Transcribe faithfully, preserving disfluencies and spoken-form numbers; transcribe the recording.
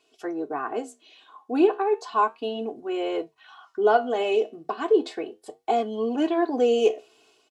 for you guys. We are talking with Lovely Body Treats, and literally